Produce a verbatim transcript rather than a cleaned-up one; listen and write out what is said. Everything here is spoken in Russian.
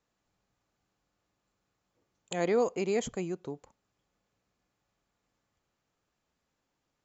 орел и решка ютуб